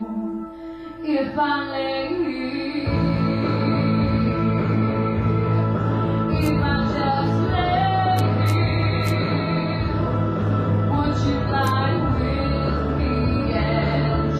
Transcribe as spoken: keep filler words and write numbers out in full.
越放泪雨，越放着泪雨。Would you lie with me and